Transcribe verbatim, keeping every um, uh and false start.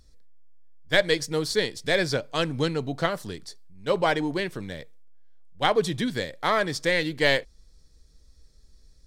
That makes no sense. That is an unwinnable conflict. Nobody would win from that. Why would you do that? I understand you got